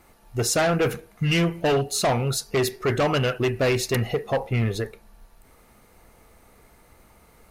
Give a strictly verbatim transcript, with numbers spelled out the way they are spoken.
The sound of New Old Songs is predominantly based in hip hop music.